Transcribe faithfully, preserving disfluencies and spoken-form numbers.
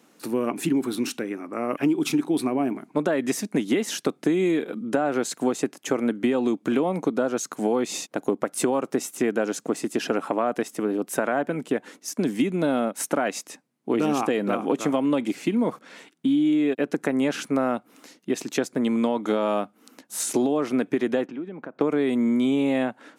фильмов Эйзенштейна, да, они очень легко узнаваемы. Ну да, и действительно есть, что ты даже сквозь эту черно-белую пленку, даже сквозь такую потертости, даже сквозь эти шероховатости, вот эти вот царапинки, действительно видно страсть у Эйзенштейна, да, да, очень да. во многих фильмах. И это, конечно, если честно, немного сложно передать людям, которые не